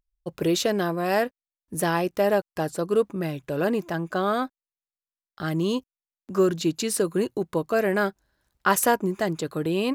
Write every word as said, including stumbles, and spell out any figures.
ऑपरेशनावेळार जाय त्या रगताचो ग्रूप मेळटलो न्ही तांकां? आनी गरजेचीं सगळीं उपकरणां आसात न्ही तांचेकडेन?